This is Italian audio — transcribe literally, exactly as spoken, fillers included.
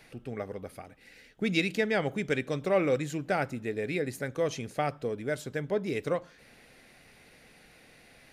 tutto un lavoro da fare. Quindi richiamiamo qui per il controllo risultati delle real instant coaching fatto diverso tempo addietro.